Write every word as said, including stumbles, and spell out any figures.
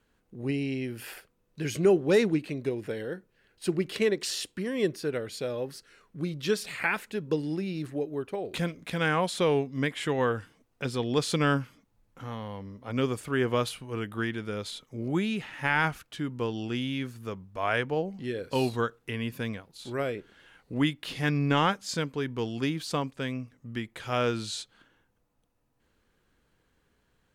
We've, there's no way we can go there. So we can't experience it ourselves. We just have to believe what we're told. Can can I also make sure, as a listener, um, I know the three of us would agree to this, we have to believe the Bible yes. over anything else. Right. We cannot simply believe something because